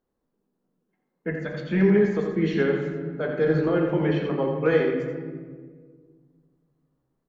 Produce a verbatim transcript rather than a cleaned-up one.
It's extremely suspicious that there is no information about brains